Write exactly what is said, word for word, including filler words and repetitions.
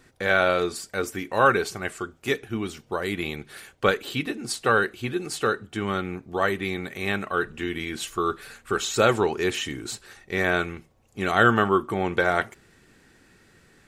as as the artist, and I forget who was writing, but he didn't start he didn't start doing writing and art duties for for several issues. And you know, I remember going back